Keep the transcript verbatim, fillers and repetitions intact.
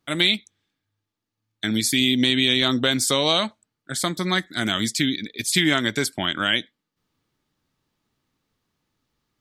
out of me, and we see maybe a young Ben Solo or something like. I know he's too. It's too young at this point, right?